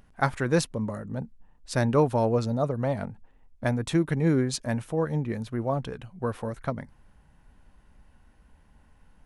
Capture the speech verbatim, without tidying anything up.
After this bombardment, Sandoval was another man, and the two canoes and four Indians we wanted were forthcoming.